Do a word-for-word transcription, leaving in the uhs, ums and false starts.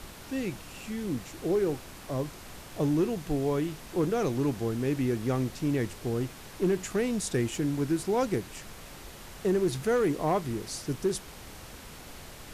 big, huge oil of a little boy, or not a little boy, maybe a young teenage boy, in a train station with his luggage. And it was very obvious that this